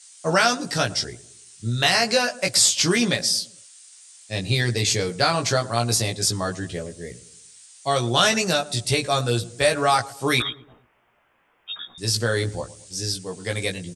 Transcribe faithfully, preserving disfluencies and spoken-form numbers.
Around the country, MAGA extremists, and here they show Donald Trump, Ron DeSantis, and Marjorie Taylor Greene, are lining up to take on those bedrock free. This is very important. This is where we're going to get into